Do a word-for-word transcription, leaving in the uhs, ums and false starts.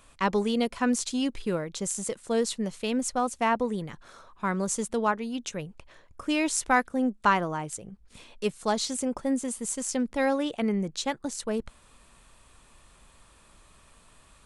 Abilena comes to you pure, just as it flows from the famous wells of Abilena, harmless as the water you drink, clear, sparkling, vitalizing. It flushes and cleanses the system thoroughly and in the gentlest way.